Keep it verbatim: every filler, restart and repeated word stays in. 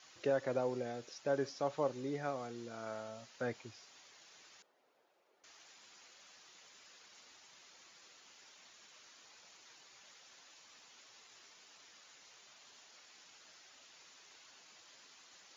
كده كدولة تستاهل السفر ليها ولا فاكس؟